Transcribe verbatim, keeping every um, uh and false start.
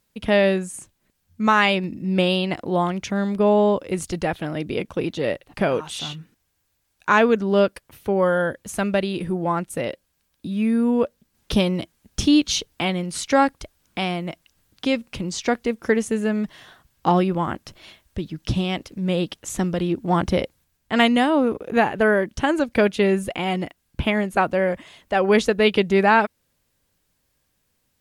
because my main long-term goal is to definitely be a collegiate That's coach. Awesome. I would look for somebody who wants it. You can teach and instruct and give constructive criticism all you want, but you can't make somebody want it. And I know that there are tons of coaches and parents out there that wish that they could do that.